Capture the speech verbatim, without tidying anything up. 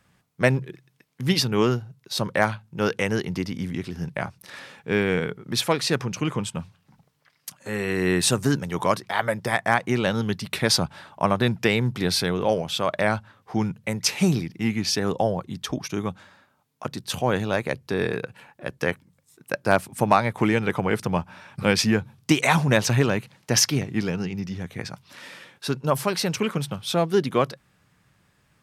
man viser noget, som er noget andet, end det, det i virkeligheden er. Øh, hvis folk ser på en tryllekunstner, øh, så ved man jo godt, at ja, der er et eller andet med de kasser, og når den dame bliver savet over, så er hun antageligt ikke savet over i to stykker. Og det tror jeg heller ikke, at, øh, at der, der er for mange af kollegerne, der kommer efter mig, når jeg siger, det er hun altså heller ikke. Der sker et eller andet inde i de her kasser. Så når folk ser en tryllekunstner, så ved de godt,